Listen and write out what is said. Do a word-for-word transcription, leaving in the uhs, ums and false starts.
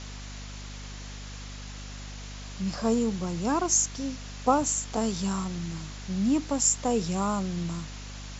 Михаил Боярский. Постоянно, непостоянно.